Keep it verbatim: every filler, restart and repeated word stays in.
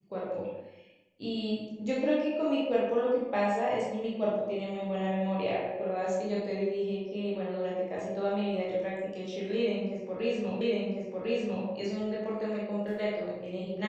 cuerpo. Y yo creo que con mi cuerpo lo que pasa es que mi cuerpo tiene muy buena memoria. ¿Recuerdas que yo te dije que, bueno, durante casi toda mi vida yo practiqué cheerleading, que es porrismo, que es porrismo, y es un deporte muy completo, tiene gimnasia.